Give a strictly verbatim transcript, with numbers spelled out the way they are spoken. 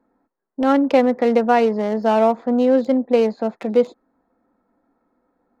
Non-chemical devices are often used in place of traditional